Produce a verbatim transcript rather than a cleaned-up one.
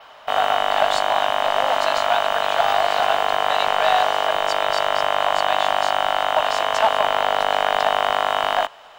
coastline. The wall exists around the British Isles are home to many rare threatened species and conservationists want to see tougher rules that protect them.